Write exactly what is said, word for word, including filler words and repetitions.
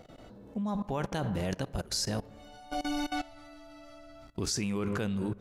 uma porta aberta para o céu. O senhor Canu